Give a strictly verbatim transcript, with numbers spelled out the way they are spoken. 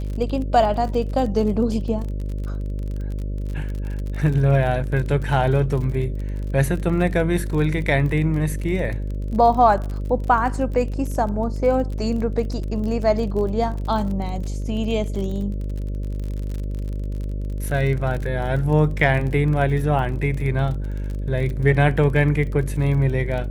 लेकिन पराठा देखकर दिल डूल गया। लो यार, फिर तो खा लो तुम भी। वैसे तुमने कभी स्कूल के कैंटीन मिस की है? बहुत। वो पाँच रुपए की समोसे और तीन रुपए की इमली वाली गोलियां अनमैच, सीरियसली। सही बात है यार, वो कैंटीन वाली जो आंटी थी ना, लाइक बिना टोकन के कुछ नहीं मिलेगा,